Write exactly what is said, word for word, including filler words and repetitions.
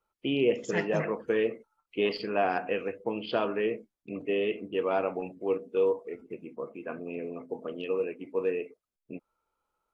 y Estrella Roffé, que es la el responsable de llevar a buen puerto este equipo. Aquí también hay unos compañeros del equipo de